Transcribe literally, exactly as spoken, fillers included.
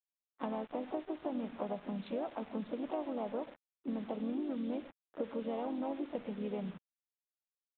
A la tal cessament o defunció, el Consell Regulador, en el termini d'un mes, proposarà un nou vicepresident.